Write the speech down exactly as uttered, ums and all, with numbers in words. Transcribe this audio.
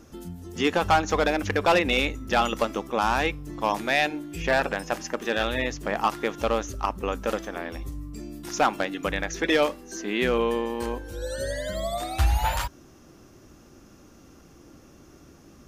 Jika kalian suka dengan video kali ini, jangan lupa untuk like, komen, share, dan subscribe channel ini supaya aktif terus upload terus channel ini. Sampai jumpa di next video. See you.